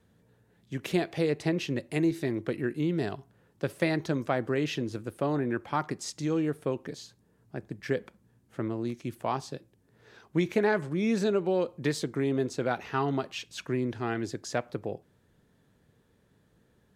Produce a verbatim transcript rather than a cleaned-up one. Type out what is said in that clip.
You can't pay attention to anything but your email. The phantom vibrations of the phone in your pocket steal your focus, like the drip from a leaky faucet. We can have reasonable disagreements about how much screen time is acceptable.